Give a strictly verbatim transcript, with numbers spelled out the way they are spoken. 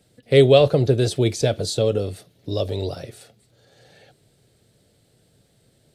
Hey, welcome to this week's episode of Loving Life.